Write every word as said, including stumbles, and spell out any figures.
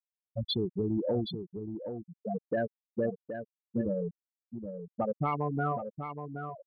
That shit really old. Shit really old. Like that, that, that, you know, you know. By the time I'm out, by the time I'm out.